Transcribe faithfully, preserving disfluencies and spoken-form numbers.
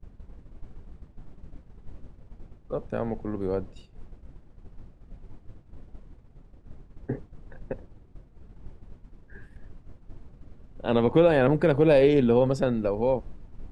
بالظبط يا عم، كله بيودي. انا باكلها يعني، ممكن اكلها ايه اللي هو مثلا لو هو